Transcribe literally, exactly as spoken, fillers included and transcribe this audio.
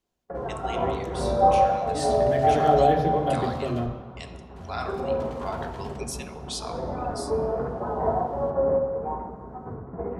In later years, journalists Guardian and latterly Roger Wilkinson oversaw the rules.